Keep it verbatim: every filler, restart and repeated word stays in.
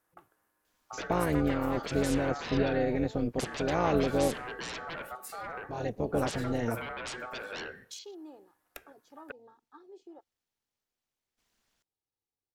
Spagna, o devi andare a studiare, che ne so, in Portogallo, che vale poco la candela.